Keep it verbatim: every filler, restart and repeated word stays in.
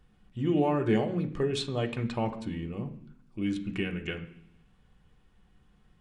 You are the only person I can talk to, you know? Elise began again.